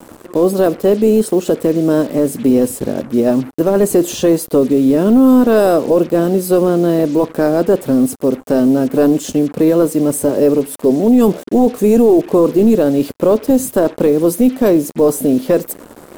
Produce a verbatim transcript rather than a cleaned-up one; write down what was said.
Pozdrav tebi i slušateljima S B S radija. dvadeset šestog januara organizovana je blokada transporta na graničnim prijelazima sa Europskom unijom u okviru koordiniranih protesta prevoznika iz Bosne i Hercegovine